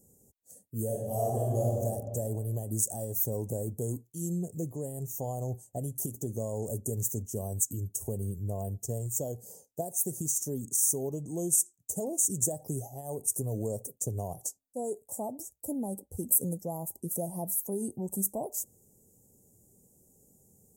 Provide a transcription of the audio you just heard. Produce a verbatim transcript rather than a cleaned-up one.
Yeah, I remember that day when he made his A F L debut in the grand final and he kicked a goal against the Giants in twenty nineteen. So that's the history sorted. Luce, tell us exactly how it's going to work tonight. So clubs can make picks in the draft if they have free rookie spots.